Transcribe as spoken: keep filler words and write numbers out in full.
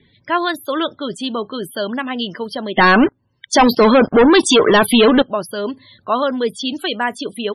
cao hơn số lượng cử tri bầu cử sớm năm hai nghìn không trăm mười tám. Trong số hơn bốn mươi triệu lá phiếu được bỏ sớm, có hơn mười chín phẩy ba triệu phiếu